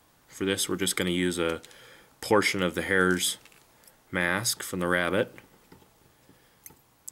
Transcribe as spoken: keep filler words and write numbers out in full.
For this, we're just going to use a portion of the hare's mask from the rabbit.